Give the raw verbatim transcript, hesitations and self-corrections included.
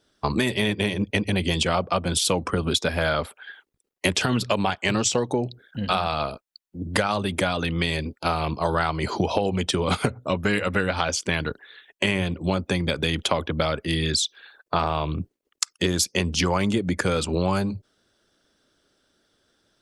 Um, and, and, and, and again, Joe, I've, I've been so privileged to have, in terms of my inner circle, mm-hmm. uh, godly, godly men um, around me who hold me to a, a very, a very high standard. And one thing that they've talked about is, um, is enjoying it because one,